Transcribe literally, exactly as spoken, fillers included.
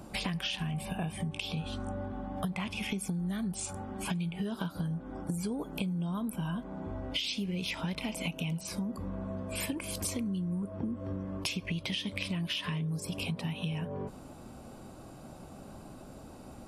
Klangschalen veröffentlicht. Und da die Resonanz von den Hörerinnen so enorm war, schiebe ich heute als Ergänzung fünfzehn Minuten tibetische Klangschalenmusik hinterher.